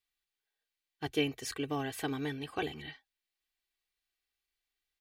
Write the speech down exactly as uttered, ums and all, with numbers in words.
Att jag inte skulle vara samma människa längre.